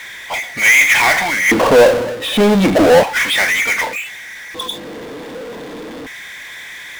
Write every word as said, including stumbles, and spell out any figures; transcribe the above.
为茶茱萸科新异果属下的一个种。